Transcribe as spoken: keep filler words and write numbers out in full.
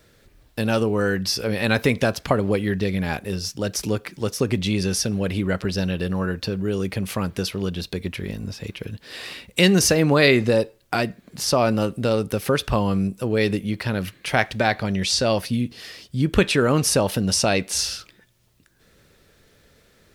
In other words, I mean, and I think that's part of what you're digging at is let's look let's look at Jesus and what he represented in order to really confront this religious bigotry and this hatred. In the same way that I saw in the, the the first poem, a way that you kind of tracked back on yourself, you you put your own self in the sights.